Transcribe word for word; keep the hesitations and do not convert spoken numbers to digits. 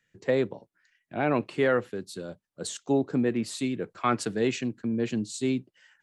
the table. And I don't care if it's a, a school committee seat, a conservation commission seat,